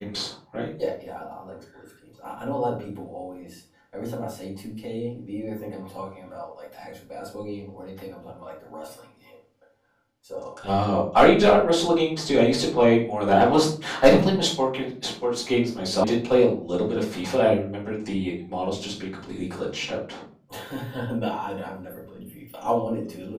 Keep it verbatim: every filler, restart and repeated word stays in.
games, right? Yeah, yeah, I, I like sports games. I, I know a lot of people always, every time I say two K, they either think I'm talking about like the actual basketball game or they think I'm talking about like the wrestling game. So. Uh, are you done wrestling games too? I used to play more of that. I was I didn't play much sport sports games myself. I did play a little bit of FIFA. I remember the models just being completely glitched out. Nah, I, I've never played FIFA. I wanted to.